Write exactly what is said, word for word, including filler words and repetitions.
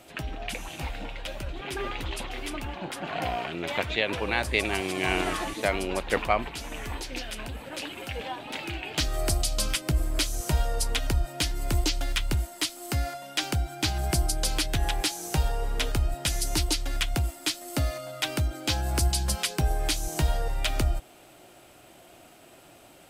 Nasaksihan po natin ang uh, isang water pump.